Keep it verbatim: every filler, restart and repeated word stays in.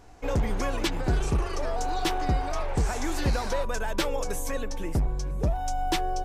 No be willing. I usually don't bet, but I don't want the ceiling, please.